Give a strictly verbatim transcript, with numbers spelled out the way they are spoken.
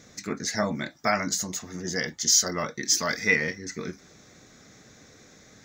He's got his helmet balanced on top of his head, just so like it's like here. He's got